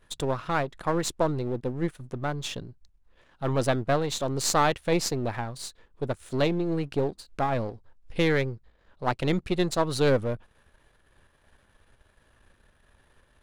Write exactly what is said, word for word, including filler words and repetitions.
to a height corresponding with the roof of the mansion, and was embellished on the side facing the house with a flamingly gilt dial, peering, like an impudent observer,